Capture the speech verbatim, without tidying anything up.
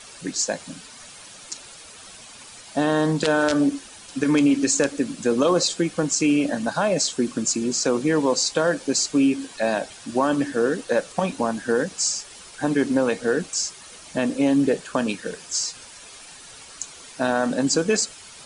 every second. And um, then we need to set the, the lowest frequency and the highest frequency. So here we'll start the sweep at one hertz, at zero point one hertz, one hundred millihertz, and end at twenty hertz. Um, and so this